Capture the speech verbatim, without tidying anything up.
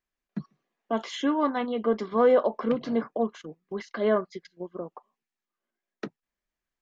"Patrzyło na niego dwoje okrutnych oczu, błyskających złowrogo."